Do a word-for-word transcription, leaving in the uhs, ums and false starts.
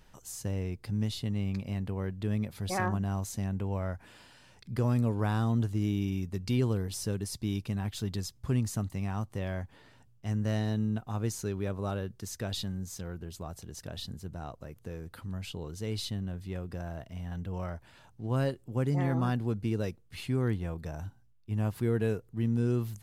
say, commissioning and or doing it for yeah. someone else and or going around the the dealers, so to speak, and actually just putting something out there. And then obviously we have a lot of discussions, or there's lots of discussions about like the commercialization of yoga and or what what in yeah. your mind would be like pure yoga. You know, if we were to remove